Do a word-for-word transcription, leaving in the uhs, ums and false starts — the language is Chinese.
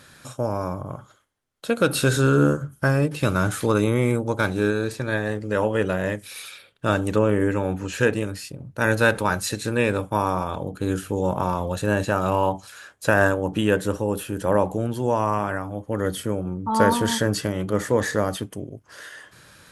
哇，这个其实还挺难说的，因为我感觉现在聊未来，啊、你都有一种不确定性。但是在短期之内的话，我可以说啊，我现在想要在我毕业之后去找找工作啊，然后或者去我们再去哦，申请一个硕士啊，去读。